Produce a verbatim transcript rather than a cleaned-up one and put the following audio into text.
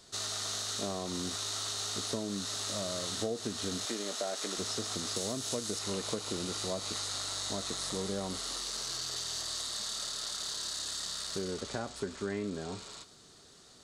um, its own uh, voltage and feeding it back into the system. So I'll unplug this really quickly and just watch it, watch it slow down. So the caps are drained now.